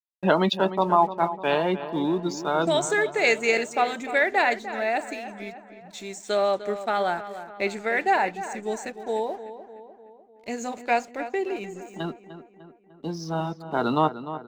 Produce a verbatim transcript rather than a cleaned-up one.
Realmente vai tomar um café e tudo, Com sabe. certeza, e eles falam de verdade, não é assim de de só por falar, é de verdade, se você for, eles vão ficar super felizes. E e exato, cara, no